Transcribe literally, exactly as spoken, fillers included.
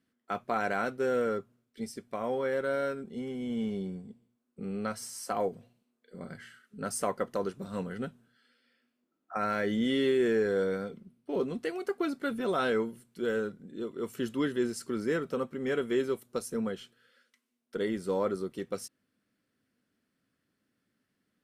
A parada principal era em Nassau, eu acho. Nassau, capital das Bahamas, né? Aí, pô, não tem muita coisa pra ver lá. Eu, é, eu, eu fiz duas vezes esse cruzeiro, então na primeira vez eu passei umas três horas, ok, passei.